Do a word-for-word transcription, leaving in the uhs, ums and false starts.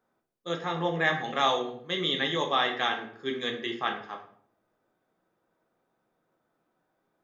เออทางโรงแรมของเราไม่มีนโยบายการคืนเงินรีฟันครับ